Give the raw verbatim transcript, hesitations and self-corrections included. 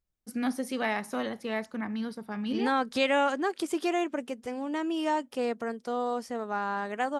No sé si vayas sola, si vayas con amigos o familia. No quiero, no, que sí quiero ir porque tengo una amiga que pronto se va a graduar